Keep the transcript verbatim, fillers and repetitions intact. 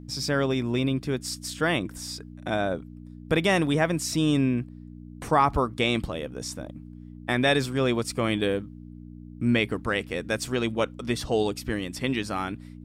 necessarily leaning to its strengths. Uh, but again, we haven't seen proper gameplay of this thing. And that is really what's going to make or break it. That's really what this whole experience hinges on.